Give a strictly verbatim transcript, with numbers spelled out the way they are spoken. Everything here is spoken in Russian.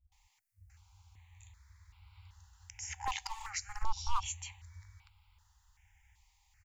Сколько можно мне есть?